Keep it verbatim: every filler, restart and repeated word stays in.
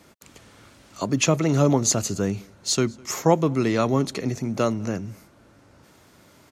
I'll be travelling home on Saturday, so probably I won't get anything done then.